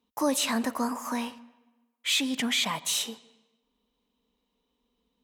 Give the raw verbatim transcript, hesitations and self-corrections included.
过强的光辉是一种傻气。